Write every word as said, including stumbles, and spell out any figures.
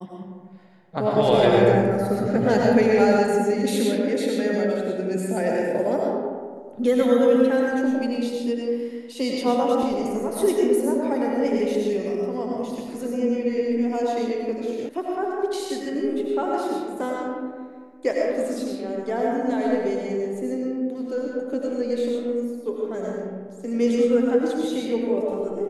Bu Aha, o evet. aşamalardan sonra ha, kayınvalidesiyle yaşama, yaşamaya başladı vesaire falan. Gene o da böyle kendini çok bilinçli, şey çağdaş değil insanlar. Sürekli mesela kaynanayı eleştiriyorlar, tamam mı? İşte kızı niye böyle yapıyor, her şeyle karışıyor. Fakat hiç işte dedim ki kardeşim sen gel kız için, yani geldiğin yerde belli. Senin burada bu kadınla yaşamanız zor. Hani seni mecbur bırakan hiçbir şey yok ortada.